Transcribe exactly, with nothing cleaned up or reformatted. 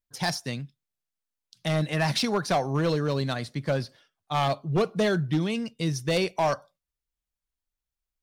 testing, and it actually works out really, really nice because uh, what they're doing is they are